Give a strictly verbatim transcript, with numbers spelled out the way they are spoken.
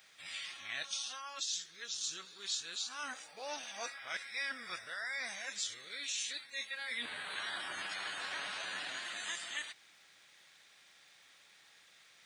It's we says our fault again, but their heads we should take it again.